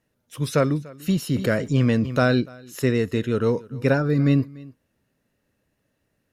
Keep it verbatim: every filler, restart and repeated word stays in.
Su salud física y mental se deterioró gravemente.